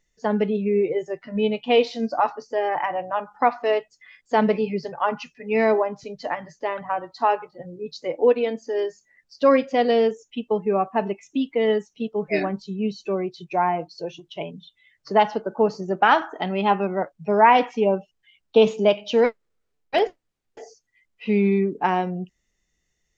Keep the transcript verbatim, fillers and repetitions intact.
somebody who is a communications officer at a nonprofit, somebody who's an entrepreneur wanting to understand how to target and reach their audiences, storytellers, people who are public speakers, people who yeah. want to use story to drive social change. So that's what the course is about. And we have a variety of guest lecturers who um,